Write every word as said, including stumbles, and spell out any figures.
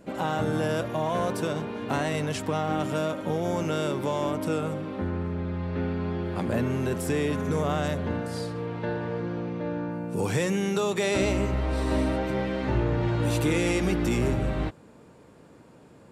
Alle Orte, eine Sprache ohne Worte. Am Ende zählt nur eins: wohin du gehst, ich geh mit dir.